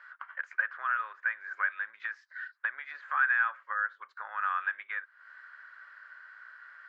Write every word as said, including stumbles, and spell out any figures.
It's it's one of those things. It's like let me just let me just find out first what's going on. Let me get.